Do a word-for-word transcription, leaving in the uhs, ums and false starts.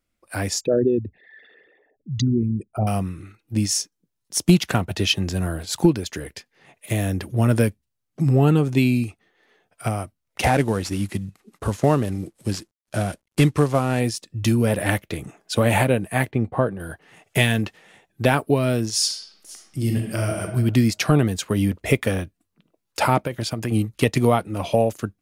I started doing um, these speech competitions in our school district, and one of the one of the uh, categories that you could perform in was uh, improvised duet acting. So I had an acting partner, and that was, you know, uh, we would do these tournaments where you would pick a topic or something. You'd get to go out in the hall for